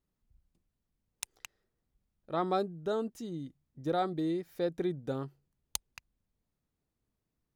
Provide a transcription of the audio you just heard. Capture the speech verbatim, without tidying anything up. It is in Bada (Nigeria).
Ramadan ti jerambe fetri dan.